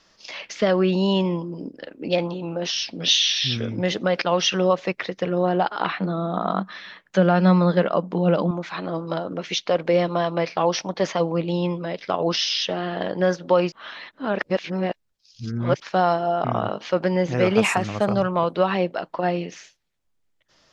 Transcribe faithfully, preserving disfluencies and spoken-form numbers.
سويين، يعني مش مش امم. مش ما يطلعوش اللي هو فكرة اللي هو لا احنا طلعنا من غير اب ولا ام فاحنا ما ما فيش تربية، ما, ما يطلعوش متسولين، ما يطلعوش آه، ناس بايظة غير. امم. ف... امم. فبالنسبة ايوه، لي حاسه ان انا حاسة انه فاهم. الموضوع هيبقى كويس.